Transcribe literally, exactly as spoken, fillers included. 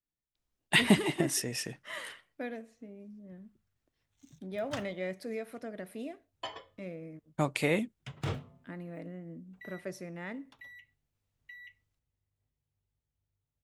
Sí, sí. Pero sí, ya. Yo, bueno, yo estudié fotografía eh, Ok. a nivel profesional.